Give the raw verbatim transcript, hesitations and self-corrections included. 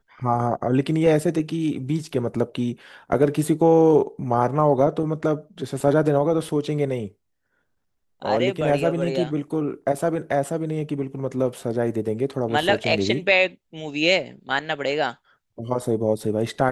हाँ हाँ, अब लेकिन ये ऐसे थे कि बीच के, मतलब कि अगर किसी को मारना होगा तो मतलब जैसे सजा देना होगा तो सोचेंगे नहीं। और अरे लेकिन ऐसा बढ़िया भी नहीं है कि बढ़िया। बिल्कुल, ऐसा भी ऐसा भी नहीं है कि बिल्कुल मतलब सजा ही दे देंगे, थोड़ा बहुत मतलब सोचेंगे एक्शन भी। पैक मूवी है, मानना पड़ेगा। बहुत सही बहुत सही भाई।